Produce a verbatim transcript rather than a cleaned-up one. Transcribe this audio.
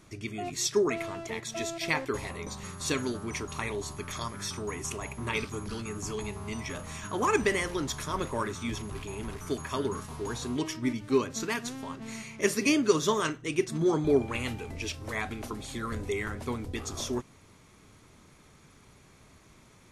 to give you any story context, just chapter headings, several of which are titles of the comic stories, like Night of a Million Zillion Ninja. A lot of Ben Edlund's comic art is used in the game, in full color, of course, and looks really good, so that's fun. As the game goes on, it gets more and more random, just grabbing from here and there and throwing bits of source